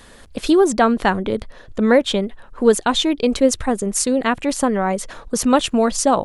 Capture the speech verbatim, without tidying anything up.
If he was dumbfounded, the merchant, who was ushered into his presence soon after sunrise, was much more so.